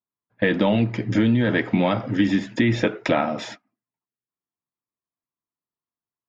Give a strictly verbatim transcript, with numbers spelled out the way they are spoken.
est donc venu avec moi visiter cette classe.